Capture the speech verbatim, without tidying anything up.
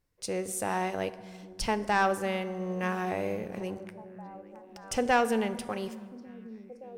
which is uh, like ten thousand, uh, I think, ten thousand twenty,